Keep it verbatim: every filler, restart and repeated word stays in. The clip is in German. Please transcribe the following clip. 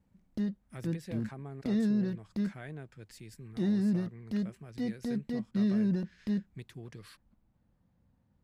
Also bisher kann man dazu noch keine präzisen Aussagen treffen. Also wir sind noch dabei, methodisch